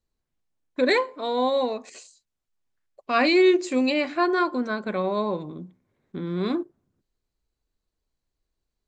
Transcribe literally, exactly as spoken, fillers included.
그래? 어, 과일 중에 하나구나, 그럼. 음?